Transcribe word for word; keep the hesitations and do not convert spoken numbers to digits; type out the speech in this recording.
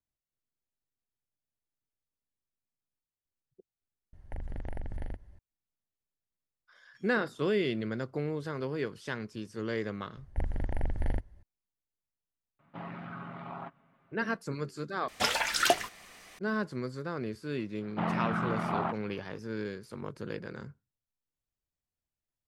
那所以你们的公路上都会有相机之类的吗？那他怎么知道？那他怎么知道你是已经超出了十公里还是什么之类的呢？